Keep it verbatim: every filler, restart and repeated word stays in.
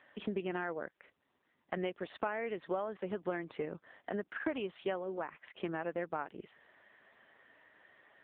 we can begin our work. And they perspired as well as they had learned to, and the prettiest yellow wax came out of their bodies.